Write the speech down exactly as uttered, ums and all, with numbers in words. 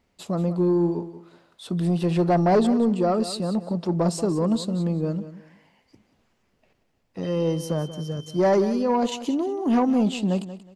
O Flamengo sub vinte vai jogar mais um Mundial esse ano contra o Barcelona, se eu não me engano. É, exato, exato. E aí eu acho que não, realmente, né?